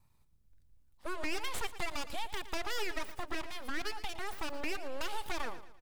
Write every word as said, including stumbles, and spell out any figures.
હું માની શકતો નથી કે તમે આ વસ્તુ પરને વોરંટીનું સન્માન નહીં કરો.